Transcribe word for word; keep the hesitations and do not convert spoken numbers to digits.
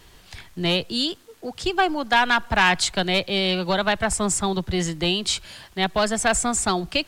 Né? E o que vai mudar na prática, né? É, agora vai para a sanção do presidente, né? Após essa sanção, o que